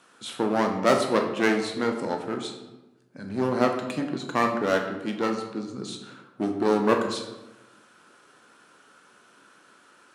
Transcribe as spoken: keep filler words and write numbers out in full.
is for one. That's what Jay Smith offers, and he'll have to keep his contract if he does business with Bill Merkes.